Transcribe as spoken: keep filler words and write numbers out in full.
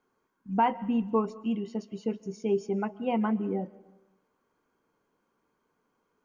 Bat bi bost hiru zazpi zortzi sei zenbakia eman didat.